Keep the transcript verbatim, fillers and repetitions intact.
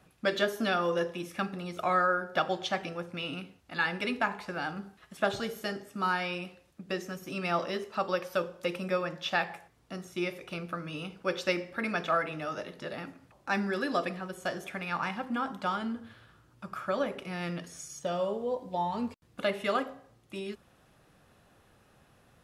But just know that these companies are double checking with me and I'm getting back to them, especially since my business email is public, so they can go and check and see if it came from me, which they pretty much already know that it didn't. I'm really loving how the set is turning out. I have not done acrylic in so long, but I feel like these